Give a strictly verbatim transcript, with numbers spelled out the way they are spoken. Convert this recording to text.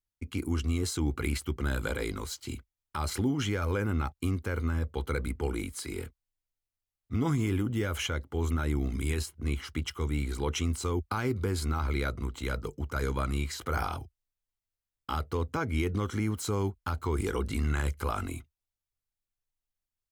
už nie sú prístupné verejnosti a slúžia len na interné potreby polície. Mnohí ľudia však poznajú miestnych špičkových zločincov aj bez nahliadnutia do utajovaných správ. A to tak jednotlivcov, ako i rodinné klany.